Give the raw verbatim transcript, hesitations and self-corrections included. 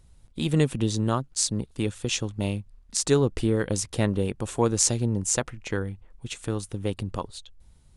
Even if it does not submit, the official may still appear as a candidate before the second and separate jury which fills the vacant post.